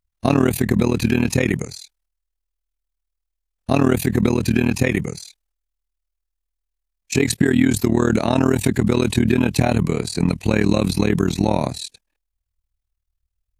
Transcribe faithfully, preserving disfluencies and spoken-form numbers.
Honorific habilitudinitatibus. Honorific habilitudinitatibus. Shakespeare used the word honorific habilitudinitatibus in the play Love's Labour's Lost.